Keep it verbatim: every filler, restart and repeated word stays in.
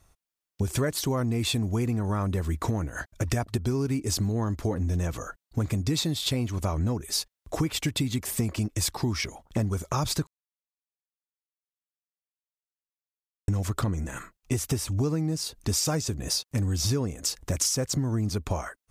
With threats to our nation waiting around every corner, adaptability is more important than ever. When conditions change without notice, quick strategic thinking is crucial, and with obstacles and overcoming them. It's this willingness, decisiveness, and resilience that sets Marines apart.